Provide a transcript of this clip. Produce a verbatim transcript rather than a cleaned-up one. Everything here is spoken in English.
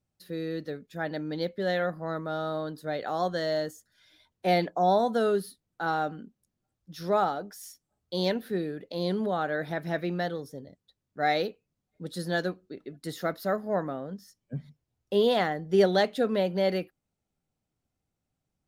food. They're trying to manipulate our hormones, right? All this. And all those um, drugs and food and water have heavy metals in it, right? Which is another, it disrupts our hormones. And the electromagnetic